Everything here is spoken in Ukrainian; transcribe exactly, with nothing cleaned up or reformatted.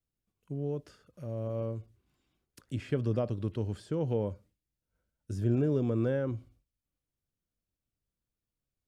От. І ще в додаток до того всього звільнили мене